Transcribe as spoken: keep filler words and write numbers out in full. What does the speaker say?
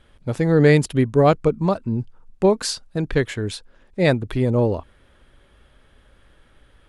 Nothing remains to be brought but mutton, books and pictures, and the pianola.